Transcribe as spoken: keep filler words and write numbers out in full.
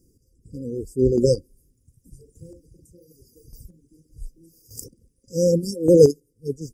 It's really good. Uh, not really. I just